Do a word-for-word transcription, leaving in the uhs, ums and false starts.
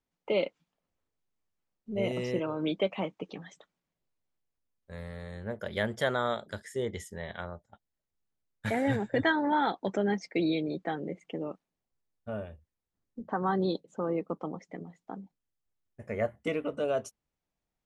て、で、おえー、城を見て帰ってきました。えー、なんかやんちゃな学生ですね、あなた。いや、でも普段はおとなしく家にいたんですけど、はい。たまにそういうこともしてましたね。なんかやってることがち